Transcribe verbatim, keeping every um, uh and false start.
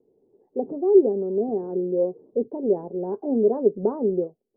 La tovaglia non è aglio e tagliarla è un grave sbaglio.